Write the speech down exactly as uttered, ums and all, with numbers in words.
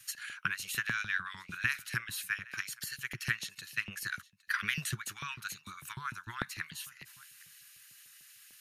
And as you said earlier on, the left hemisphere pays specific attention to things that have come into its world, as it were, via the right hemisphere.